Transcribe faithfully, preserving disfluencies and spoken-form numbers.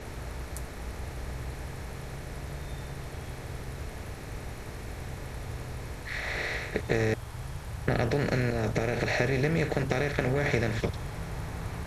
أنا أظن أن طريق الحرير لم يكن طريقا واحدا فقط.